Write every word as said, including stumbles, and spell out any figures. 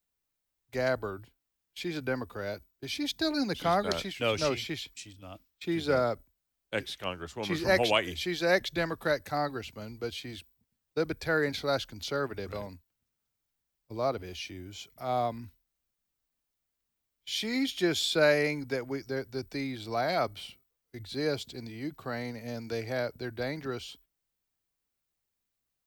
Gabbard. She's a Democrat. Is she still in the she's Congress? She's, no, no she, she's she's not. She's, she's uh ex-congresswoman she's from ex, Hawaii. She's ex-Democrat congressman, but she's libertarian slash conservative right. on a lot of issues. Um, she's just saying that we that, that these labs exist in the Ukraine and they have they're dangerous